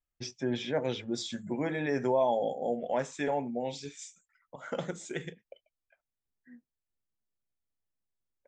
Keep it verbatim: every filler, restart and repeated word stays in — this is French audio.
Je te jure, je me suis brûlé les doigts en, en- en essayant de manger ça. C'est-